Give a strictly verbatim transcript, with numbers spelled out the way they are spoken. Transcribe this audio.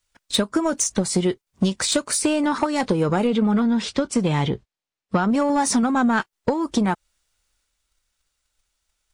食物とする肉食性のホヤと呼ばれるものの一つである。和名はそのまま大きな